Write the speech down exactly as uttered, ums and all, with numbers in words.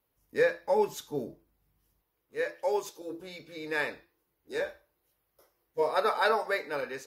Yeah, old school. Yeah, old school P P nine. Yeah. But I don't I don't rate none of this.